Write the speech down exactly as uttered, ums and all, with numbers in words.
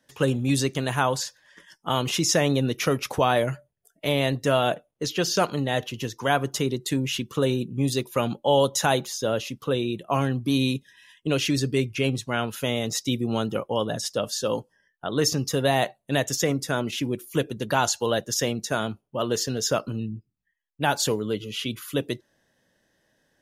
played music in the house. Um, she sang in the church choir, and uh, it's just something that you just gravitated to. She played music from all types. Uh, she played R and B. You know, she was a big James Brown fan, Stevie Wonder, all that stuff. So I listened to that. And at the same time, she would flip it to gospel at the same time while listening to something not so religious. She'd flip it.